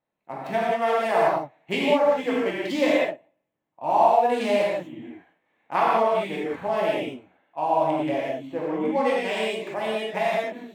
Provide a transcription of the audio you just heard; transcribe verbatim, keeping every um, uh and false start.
I'm telling you right now, He wants you to forget all that He has for you. I want you to claim all He has. You said, well, you want His name claimed pastors?